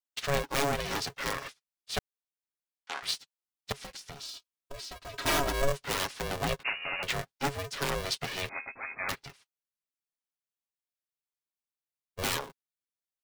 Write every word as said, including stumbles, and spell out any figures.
Trent already has a path. So first, to fix this, we simply call the move path from the right manager every time this behavior is active. Now,